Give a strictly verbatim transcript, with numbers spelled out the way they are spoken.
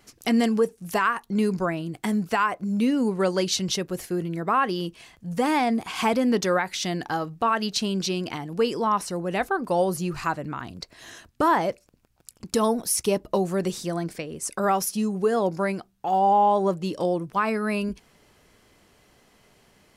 And then with that new brain and that new relationship with food in your body, then head in the direction of body changing and weight loss or whatever goals you have in mind. But don't skip over the healing phase, or else you will bring all of the old wiring